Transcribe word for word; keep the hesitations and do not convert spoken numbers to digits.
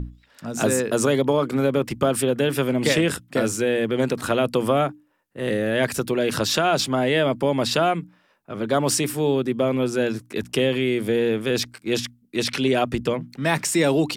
אז, אז, אז רגע, בואו רק נדבר טיפה על פילדלפיה ונמשיך. כן, כן. אז באמת התחלה טובה, היה קצת אולי חשש, מה יהיה, מה פה, מה שם, אבל גם הוסיפו, דיברנו על זה, את קרי, ויש יש, יש קליעה פתאום. מקסי הרוקי.